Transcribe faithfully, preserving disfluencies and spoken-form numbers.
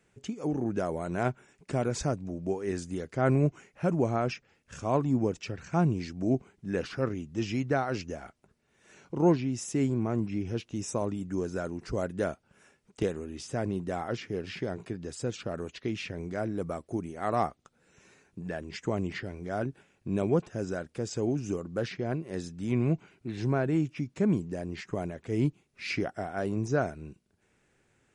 تی ئەو ڕووداوانە کارەسات بوو بۆ ئێزدیەکان و هەروەهاش خاڵی وەرچەرخانیش بوو لە شەڕی دژی داعشدا. ڕۆژی سێی مانگی هەشتی ساڵی دوو هەزار و چواردە تێرۆریستانی داعش هێرشیان کردە سەر شارۆچکەی شەنگال لە باکووری عێراق. دانیشتوانی شەنگال نەوەت هەزار کەسە و زۆر بەشیان ئێزدین و ژمارەیەکی کەمی دانیشتوانەکەی شیعە ئاینزان.